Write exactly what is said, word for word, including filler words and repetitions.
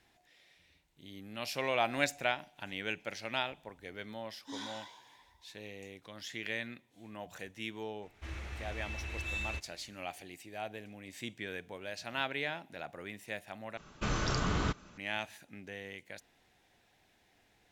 Y no solo la nuestra a nivel personal, porque vemos cómo se consiguen un objetivo que habíamos puesto en marcha, sino la felicidad del municipio de Puebla de Sanabria, de la provincia de Zamora, de la comunidad de Castilla.